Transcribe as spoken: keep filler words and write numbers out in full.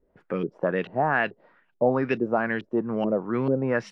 boats that it had, only the designers didn't want to ruin the